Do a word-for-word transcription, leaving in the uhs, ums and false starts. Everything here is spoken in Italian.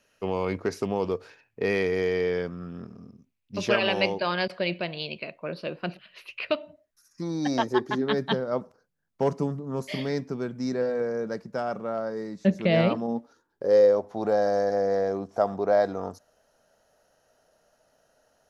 come in questo modo. Ehm, Oppure la diciamo, McDonald's con i panini, che quello sarebbe fantastico. sì, semplicemente ah, porto un- uno strumento per dire la chitarra e ci Ok. suoniamo, eh, oppure il tamburello, non so.